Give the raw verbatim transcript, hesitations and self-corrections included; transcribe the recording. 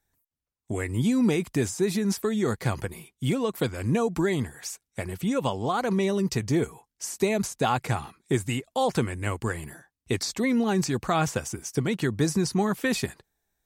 When you make decisions for your company, you look for the no-brainers. And if you have a lot of mailing to do, Stamps dot com is the ultimate no-brainer. It streamlines your processes to make your business more efficient.